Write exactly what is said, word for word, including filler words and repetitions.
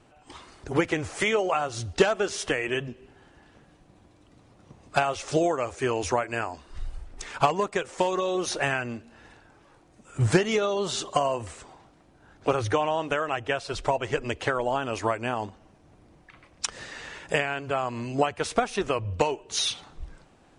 We can feel as devastated as Florida feels right now. I look at photos and videos of what has gone on there, and I guess it's probably hitting the Carolinas right now. And um, like especially the boats